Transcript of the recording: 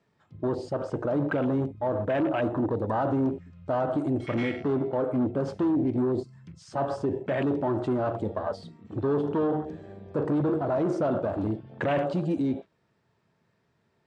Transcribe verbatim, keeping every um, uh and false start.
वो सब्सक्राइब कर लें और बेल आइकन को दबा दें ताकि इंफॉर्मेटिव और इंटरेस्टिंग वीडियोस सबसे पहले पहुंचें आपके पास। दोस्तों, तकरीबन अढ़ाई साल पहले कराची की एक